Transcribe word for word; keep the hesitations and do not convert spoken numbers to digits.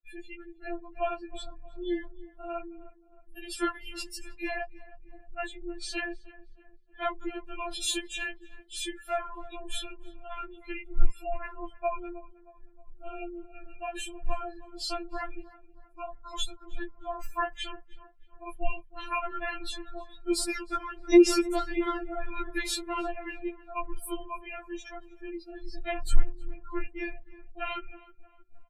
fifteen million dollars or something new. Um, and it's very easy to forget, as you would have said, how good the likes of Suchet, Sukfaro, and Dawson, um, you can even put four in on Bowman, um, and most of the players in the same bracket, but cost a complete fraction of what Callum and Anderson cost. The seals are like decent money, like decent money, everything. I would have thought of the average trophy these days is about twenty quid a year. Um,